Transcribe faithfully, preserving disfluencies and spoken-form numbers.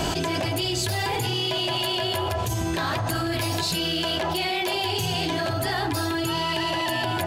Jagadishwari कातु रक्षिक्यणे लोकमाये।